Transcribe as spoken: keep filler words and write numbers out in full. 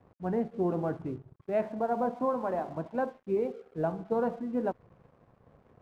મને સોળ મળશે. તો એક્સ બરાબર સોળ મળ્યા, મતલબ કે લંબચોરસની જે